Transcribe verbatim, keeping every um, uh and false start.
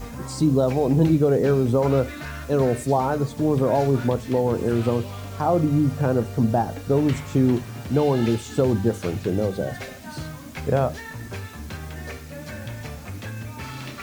it's sea level, and then you go to Arizona and it'll fly. The scores are always much lower in Arizona. How do you kind of combat those two, knowing they're so different in those aspects? Yeah.